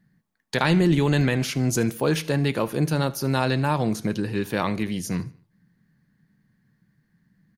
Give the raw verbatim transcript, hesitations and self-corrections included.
Drei Millionen Menschen sind vollständig auf internationale Nahrungsmittelhilfe angewiesen.